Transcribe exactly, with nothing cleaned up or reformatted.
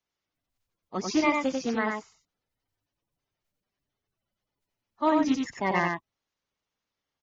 お知らせします。本日から